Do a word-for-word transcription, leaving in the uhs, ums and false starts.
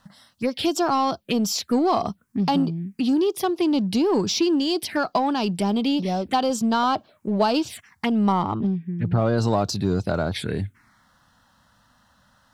Your kids are all in school mm-hmm. and you need something to do. She needs her own identity yep. that is not wife and mom. Mm-hmm. It probably has a lot to do with that, actually.